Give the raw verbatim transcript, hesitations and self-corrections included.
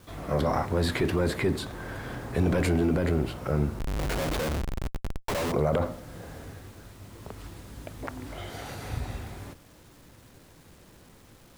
I was like, ah, where's the kids, where's the kids? In the bedrooms, in the bedrooms. And I tried to the ladder.